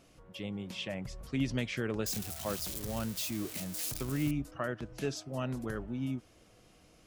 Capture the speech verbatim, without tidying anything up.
Jamie Shanks. Please make sure to listen to parts one, two, and three prior to this one, where we